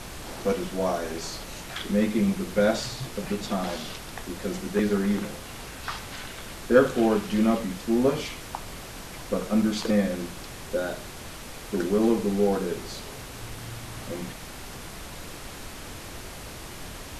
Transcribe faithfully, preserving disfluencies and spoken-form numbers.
but is wise, making the best of the time, because the days are evil. Therefore, do not be foolish, but understand that the will of the Lord is. And